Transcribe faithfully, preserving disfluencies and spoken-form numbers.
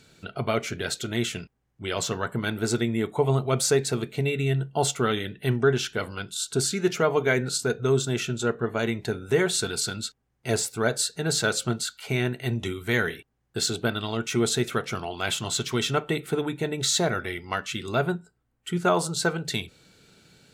about your destination. We also recommend visiting the equivalent websites of the Canadian, Australian, and British governments to see the travel guidance that those nations are providing to their citizens, as threats and assessments can and do vary. This has been an Alert U S A Threat Journal National Situation Update for the week ending Saturday, March eleventh, two thousand seventeen.